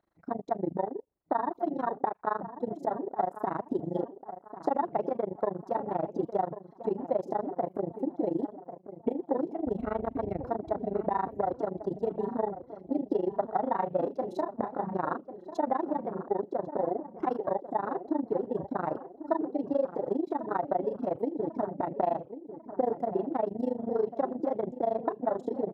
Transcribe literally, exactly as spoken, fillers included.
không một bốn có với nhau ba con chung sống ở xã Thiện Nghiệp. Sau đó cả gia đình cùng cha mẹ chị chồng chuyển về sống tại phường Phú Thủy. Đến cuối tháng mười hai năm hai nghìn không trăm hai mươi ba, vợ chồng chị Dê ly hôn, nhưng chị vẫn ở lại để chăm sóc ba con nhỏ. Sau đó gia đình của chồng cũ thay ổ khóa, thu giữ điện thoại, không cho Dê tự ý ra ngoài và liên hệ với người thân bạn bè. Từ thời điểm này, nhiều người trong gia đình T bắt đầu sử dụng